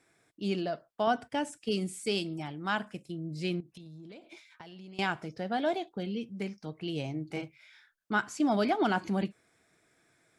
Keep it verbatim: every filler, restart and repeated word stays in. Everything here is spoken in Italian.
il podcast che insegna il marketing gentile, allineato ai tuoi valori e quelli del tuo cliente. Ma Simo, vogliamo un attimo ricordare